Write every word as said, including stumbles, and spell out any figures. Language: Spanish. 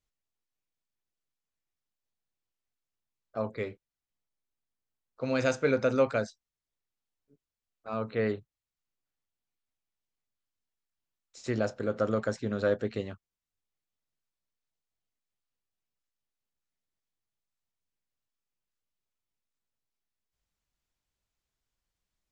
Ah, ok. Como esas pelotas locas. Ah, ok. Sí, las pelotas locas que uno sabe pequeño.